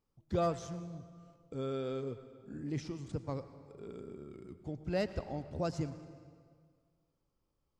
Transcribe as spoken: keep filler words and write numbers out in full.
au cas où euh, les choses ne seraient pas euh, complètes, en troisième